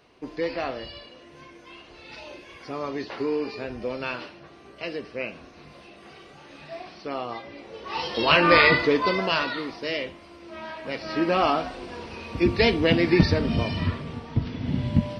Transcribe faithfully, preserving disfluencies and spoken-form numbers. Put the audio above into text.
take away some of his fruits and donut as a friend. So one day Chaitanya Mahaprabhu said that Sridhar, you take benediction from me.